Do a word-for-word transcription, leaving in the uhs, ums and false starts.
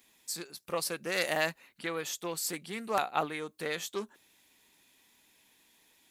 Se proceder é que eu estou seguindo a ali o texto